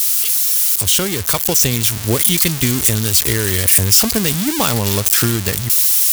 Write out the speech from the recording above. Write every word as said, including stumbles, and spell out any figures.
I'll show you a couple things what you can do in this area, and it's something that you might want to look through that you